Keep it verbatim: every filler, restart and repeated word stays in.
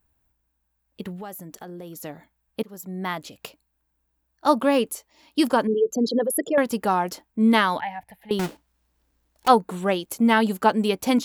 It wasn't a laser. It was magic. Oh, great. You've gotten the attention of a security guard. Now I have to flee. Oh, great. Now you've gotten the attention